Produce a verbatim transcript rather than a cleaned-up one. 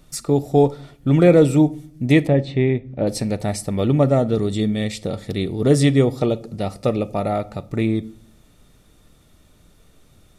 خو لومړی راځو دې ته چې څنګه تاسو ته معلومه ده د روژې میاشت اخري ورځې دي او خلک د اختر لپاره کپړې